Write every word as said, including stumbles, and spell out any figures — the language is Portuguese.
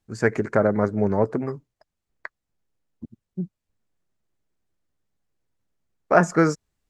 Você é aquele cara mais monótono. Faz as coisas.